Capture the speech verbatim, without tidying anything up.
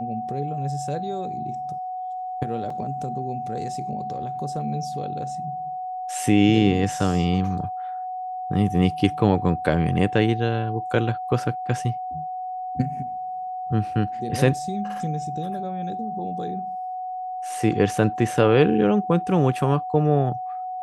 compráis lo necesario y listo. Pero la cuenta tú compráis así como todas las cosas mensuales, así, del Sí, eso mes. mismo. Y tenéis que ir como con camioneta a ir a buscar las cosas casi. Ujú. Ujú. Literal, Esa- sí, si necesitáis una camioneta, ¿cómo para ir? sí, el Santa Isabel yo lo encuentro mucho más como